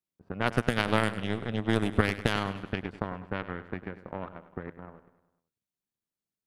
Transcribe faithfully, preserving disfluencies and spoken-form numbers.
And that's the thing I learned when you, when you really break down the biggest songs ever, they just all have great melodies.